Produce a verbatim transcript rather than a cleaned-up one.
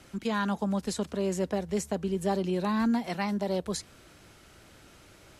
Un piano con molte sorprese per destabilizzare l'Iran e rendere possibile